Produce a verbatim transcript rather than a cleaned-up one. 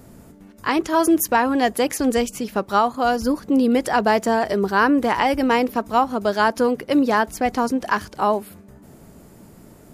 eintausendzweihundertsechsundsechzig Verbraucher suchten die Mitarbeiter im Rahmen der allgemeinen Verbraucherberatung im Jahr zweitausendacht auf.